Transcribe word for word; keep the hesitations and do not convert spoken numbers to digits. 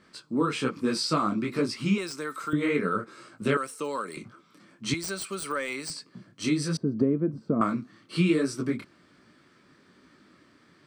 worship this Son because he is their creator, their authority. Jesus was raised. Jesus is David's son. He is the beginning.